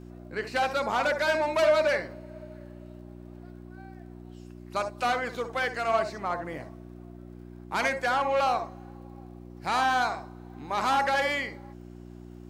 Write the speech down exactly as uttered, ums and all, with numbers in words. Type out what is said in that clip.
रिक्षाचं भाडं काय मुंबईमध्ये सत्तावीस रुपये करावं अशी मागणी आहे. आणि त्यामुळं ह्या महागाई